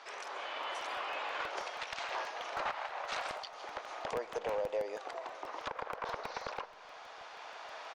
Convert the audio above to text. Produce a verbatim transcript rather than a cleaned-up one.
Break the door, I dare you.